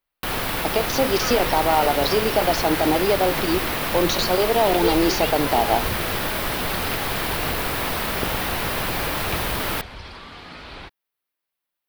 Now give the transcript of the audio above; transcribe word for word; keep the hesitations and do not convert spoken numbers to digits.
Aquest seguici acaba a la Basílica de Santa Maria del Pi, on se celebra una missa cantada.